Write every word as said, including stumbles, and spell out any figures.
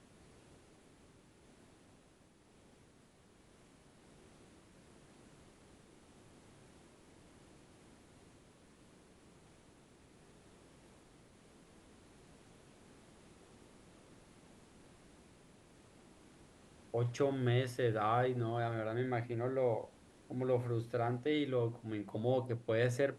Ocho meses, ay, no, la verdad me imagino lo, como lo frustrante y lo como incómodo que puede ser